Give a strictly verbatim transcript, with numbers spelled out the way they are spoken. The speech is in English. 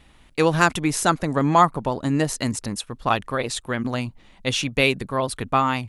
"It will have to be something remarkable in this instance," replied Grace grimly, as she bade the girls goodbye.